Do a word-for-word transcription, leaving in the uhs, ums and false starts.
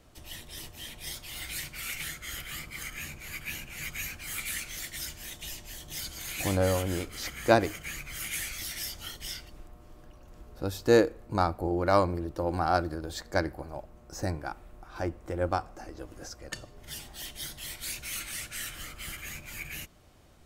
このようにしっかり、そしてまあこう裏を見ると、まあ、ある程度しっかりこの線が入ってれば大丈夫ですけれど。